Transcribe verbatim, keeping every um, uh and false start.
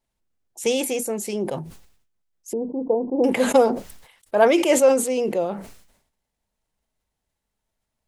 Sí, sí, son cinco. Sí, sí, son cinco. Para mí que son cinco.